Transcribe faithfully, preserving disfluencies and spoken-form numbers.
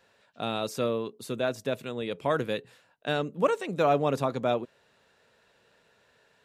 Uh, so so that's definitely a part of it. Um, one other thing that I want to talk about